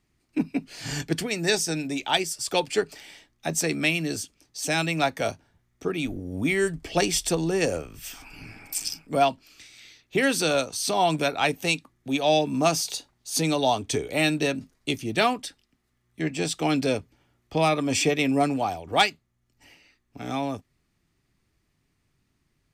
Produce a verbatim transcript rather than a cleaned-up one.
Between this and the ice sculpture, I'd say Maine is sounding like a pretty weird place to live. Well, here's a song that I think we all must sing along to. And um, if you don't, you're just going to pull out a machete and run wild, right? Well,